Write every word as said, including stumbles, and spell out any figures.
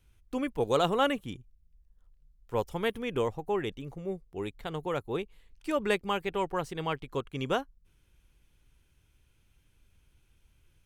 তুমি পগলা হ'লা নেকি? প্ৰথমে তুমি দৰ্শকৰ ৰেটিংসমূহ পৰীক্ষা নকৰাকৈ কিয় ব্লেক মাৰ্কেটৰ পৰা চিনেমাৰ টিকট কিনিবা?